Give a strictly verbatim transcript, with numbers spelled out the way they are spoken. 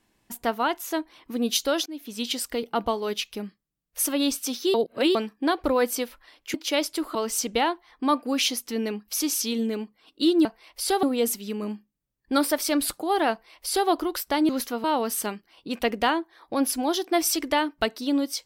оставаться в ничтожной физической оболочке. В своей стихии он, напротив, чуть частью хвал себя могущественным, всесильным и не все уязвимым. Но совсем скоро все вокруг станет чувством хаоса, и тогда он сможет навсегда покинуть